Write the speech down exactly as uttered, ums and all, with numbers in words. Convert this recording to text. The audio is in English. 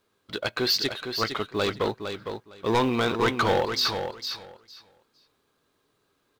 The acoustic, acoustic record label, label Along Men Records. Records.